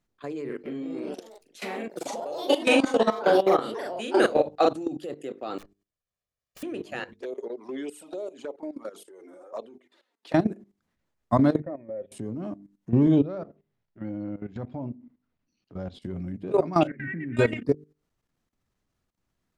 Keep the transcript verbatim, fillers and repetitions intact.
Hayır, ımm, ken çok genç olan oğlan değil mi o Hadouken yapan? Değil mi Ken? Bir de o Ryu'su da Japon versiyonu. Hadouken. Ken Amerikan versiyonu, Ryu da e, Japon versiyonuydu. Yok, ama bütün özellikle